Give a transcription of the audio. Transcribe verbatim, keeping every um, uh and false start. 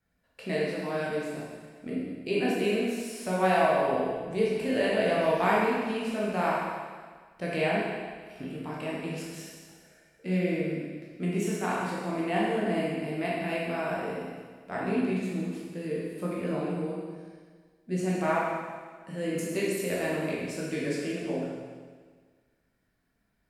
knalde til højre og venstre. Men inderst inde, så var jeg jo virkelig ked af det, og jeg var jo bare en lille pige, som der, der gerne, ville bare gerne elskes. Øh, men lige så snart, hvis jeg kom i nærheden af en, af en mand, der ikke var øh, bare en lille bitte smule øh, forvirret om i hovedet, hvis han bare havde en tendens til at være normal, så blev jeg skridt bort.